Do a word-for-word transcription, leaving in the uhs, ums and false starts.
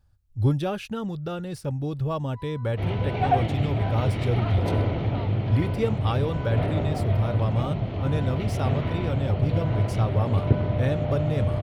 ગુંજાશના મુદ્દાને સંબોધવા માટે બેટરી ટેક્નોલોજીનો વિકાસ જરૂરી છે. લિથિયમ આયોન બેટરીને સુધારવામાં અને નવી સામગ્રી અને અભિગમ વિકસાવવામાં એમ બંનેમાં.